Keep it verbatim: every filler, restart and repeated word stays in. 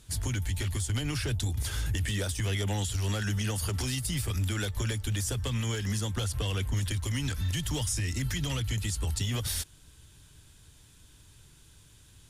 Expo depuis quelques semaines au château. Et puis à suivre également dans ce journal le bilan très positif de la collecte des sapins de Noël mise en place par la communauté de communes du Thouarcé. Et puis dans l'actualité sportive,